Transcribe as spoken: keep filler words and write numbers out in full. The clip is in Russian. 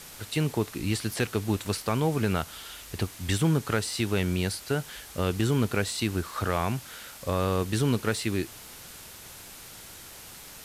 Картинка, вот, если церковь будет восстановлена, это безумно красивое место, безумно красивый храм, безумно красивый